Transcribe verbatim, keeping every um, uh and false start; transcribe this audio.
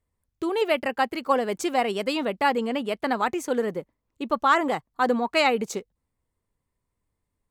துணி வெட்டுற கத்தரிக்கோல வச்சு வேற எதையும் வெட்டாதீங்கன்னு எத்தன வாட்டி சொல்லுறது, இப்ப பாருங்க அது மொக்கையாயிடுச்சு.